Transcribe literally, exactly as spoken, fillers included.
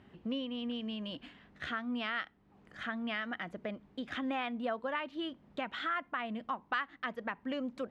นี่นี่นี่นี่นี่ครั้งเนี้ยครั้งเนี้ยมันอาจจะเป็นอีกคะแนนเดียวก็ได้ที่แกพลาดไปนึกออกปะอาจจะแบบลืมจุด